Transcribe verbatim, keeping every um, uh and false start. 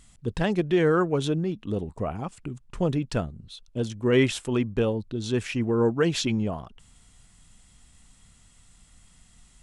The Tankadere was a neat little craft of twenty tons, as gracefully built as if she were a racing yacht.